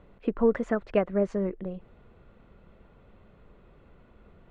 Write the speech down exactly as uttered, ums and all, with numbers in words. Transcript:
She pulled herself together resolutely.